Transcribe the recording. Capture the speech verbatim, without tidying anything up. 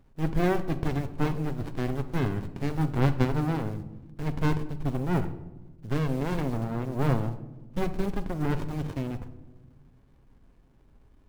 He appears to give statement of the state of affairs. Cable does that alone, and approached it to the moon. Then, learning the line well, he attempted to rush the machine